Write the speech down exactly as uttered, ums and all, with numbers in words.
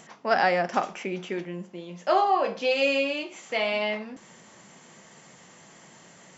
what are your top three children's names oh Jay Sam